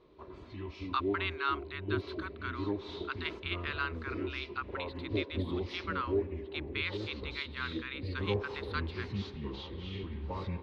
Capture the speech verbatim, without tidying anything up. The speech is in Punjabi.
ਆਪਣੇ ਨਾਮ ਤੇ ਦਸਤਖਤ ਕਰੋ ਅਤੇ ਇਹ ਐਲਾਨ ਕਰਨ ਲਈ ਆਪਣੀ ਸਥਿਤੀ ਦੀ ਸੂਚੀ ਬਣਾਓ ਕਿ ਪੇਸ਼ ਕੀਤੀ ਗਈ ਜਾਣਕਾਰੀ ਸਹੀ ਅਤੇ ਸੱਚ ਹੈ।